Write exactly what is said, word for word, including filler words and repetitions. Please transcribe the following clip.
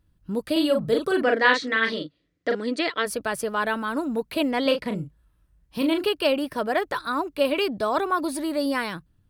मूंखे इहो बिल्कुलु बर्दाश्त नाहे त मुंहिंजे आसे-पासे वारा माण्हू मूंखे न लेखनि। हिननि खे कहिड़ी ख़बर त आउं कहिड़े दौर मां गुज़री रही आहियां।